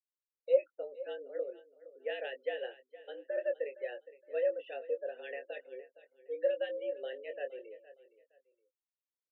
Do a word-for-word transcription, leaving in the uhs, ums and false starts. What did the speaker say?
एक संस्थान म्हणून या राज्याला अंतर्गतरित्या स्वयंशासित राहण्यासाठी इंग्रजांनी मान्यता दिली.